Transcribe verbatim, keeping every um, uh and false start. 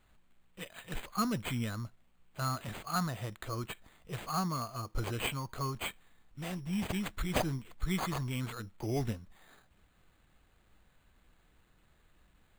if I'm a G M, uh, if I'm a head coach, if I'm a, a positional coach, man, these these preseason preseason games are golden.